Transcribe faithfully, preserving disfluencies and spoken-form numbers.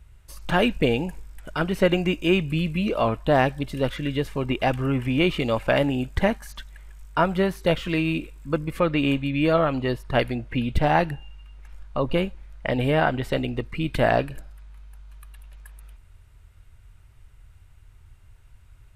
typing, I'm just adding the A B B or tag, which is actually just for the abbreviation of any text. I'm just actually, but before the A B B R, I'm just typing P tag. Okay, and here I'm just sending the P tag.